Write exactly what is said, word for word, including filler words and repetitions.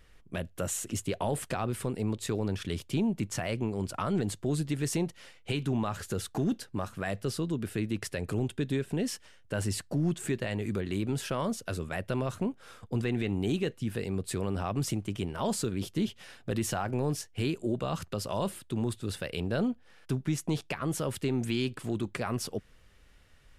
Weil das ist die Aufgabe von Emotionen schlechthin. Die zeigen uns an, wenn es positive sind, hey, du machst das gut, mach weiter so, du befriedigst dein Grundbedürfnis, das ist gut für deine Überlebenschance, also weitermachen. Und wenn wir negative Emotionen haben, sind die genauso wichtig, weil die sagen uns, hey, Obacht, pass auf, du musst was verändern, du bist nicht ganz auf dem Weg, wo du ganz